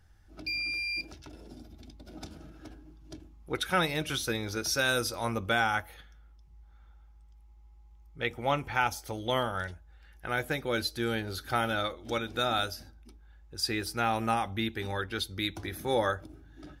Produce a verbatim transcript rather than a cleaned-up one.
What's kind of interesting is it says on the back, make one pass to learn. And I think what it's doing is kind of what it does is, see, it's now not beeping where it just beeped before.